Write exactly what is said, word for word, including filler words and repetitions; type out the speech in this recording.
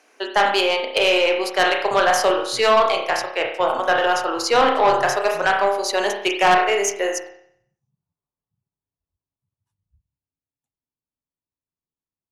También eh, buscarle como la solución, en caso que podamos darle la solución, o en caso que fue una confusión, explicarle, decirles.